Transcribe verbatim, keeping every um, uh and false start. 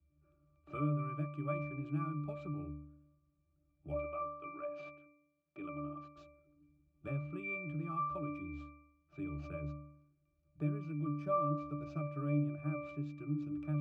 Further evacuation is now impossible. What about the rest? Guilliman asks. They're fleeing to the Arcologies, Thiel says. There is a good chance that the subterranean H A B systems and